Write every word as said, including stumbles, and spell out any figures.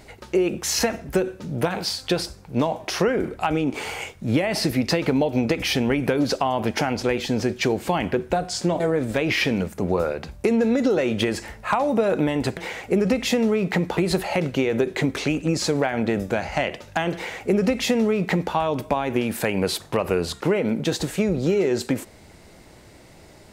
Except that that's just not true. I mean, yes, if you take a modern dictionary, those are the translations that you'll find, but that's not a derivation of the word. In the Middle Ages, halberd meant a, in the dictionary a piece of headgear that completely surrounded the head. And in the dictionary compiled by the famous Brothers Grimm just a few years before